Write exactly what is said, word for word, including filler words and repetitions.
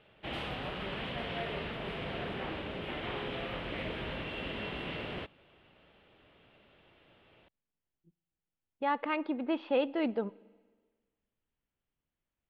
Ya kanki bir de şey duydum.